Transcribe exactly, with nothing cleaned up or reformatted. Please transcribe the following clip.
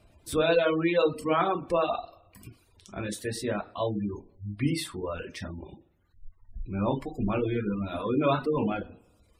So era real trampa. Anestesia audiovisual, chamo. Me va un poco mal hoy, hoy me va todo mal.